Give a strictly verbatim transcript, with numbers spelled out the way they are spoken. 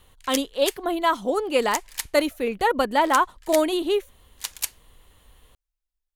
आणि एक महिना होऊन गेलाय तरी फिल्टर बदलायला कोणीही